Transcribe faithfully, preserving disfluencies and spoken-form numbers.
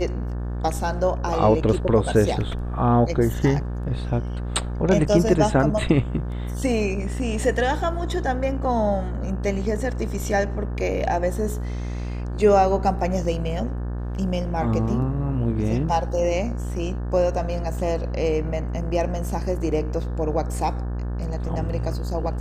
pasando al a otros equipo procesos. Comercial. Ah, ok, exacto. Sí, exacto. Órale, entonces, qué interesante. Como, sí, sí, se trabaja mucho también con inteligencia artificial porque a veces yo hago campañas de email, email marketing. Ah, muy bien. Es parte de, sí, puedo también hacer, eh, men, enviar mensajes directos por WhatsApp. En Latinoamérica oh. se usa WhatsApp.